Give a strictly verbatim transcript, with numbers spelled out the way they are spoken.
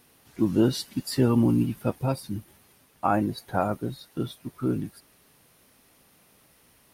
Du wirst die Zeremonie verpassen. Eines Tages wirst du König.